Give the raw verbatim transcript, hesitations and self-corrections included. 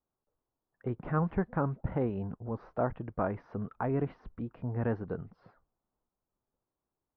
A counter-campaign was started by some Irish-speaking residents.